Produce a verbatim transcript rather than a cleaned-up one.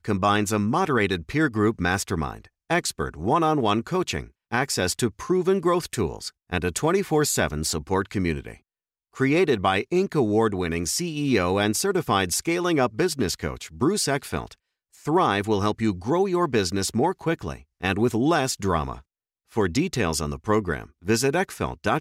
combines a moderated peer group mastermind, expert one-on-one coaching, access to proven growth tools, and a twenty-four seven support community. Created by Inc award-winning C E O and certified Scaling Up business coach Bruce Eckfeldt, Thrive will help you grow your business more quickly and with less drama. For details on the program, visit eckfeldt dot